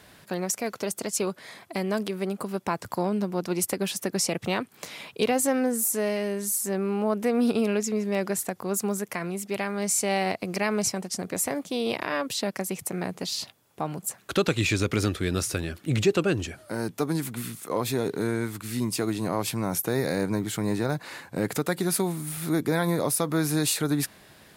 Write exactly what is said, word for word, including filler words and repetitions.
Kalinowskiego, który stracił nogi w wyniku wypadku. To było dwudziestego szóstego sierpnia. I razem z, z młodymi ludźmi z Białegostoku, z muzykami zbieramy się, gramy świąteczne piosenki, a przy okazji chcemy też pomóc. Kto taki się zaprezentuje na scenie? I gdzie to będzie? To będzie w, w, osie, w Gwincie o godzinie osiemnastej w najbliższą niedzielę. Kto taki? To są generalnie osoby ze środowiska